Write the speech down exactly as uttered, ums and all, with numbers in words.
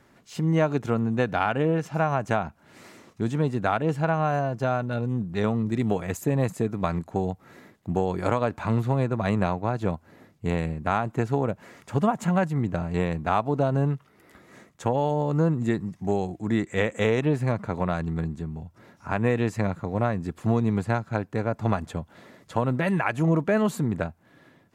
심리학을 들었는데 나를 사랑하자. 요즘에 이제 나를 사랑하자는 내용들이 뭐 에스엔에스에도 많고 뭐 여러 가지 방송에도 많이 나오고 하죠. 예, 나한테 소홀해. 저도 마찬가지입니다. 예, 나보다는 저는 이제 뭐 우리 애, 애를 생각하거나 아니면 이제 뭐 아내를 생각하거나 이제 부모님을 생각할 때가 더 많죠. 저는 맨 나중으로 빼놓습니다.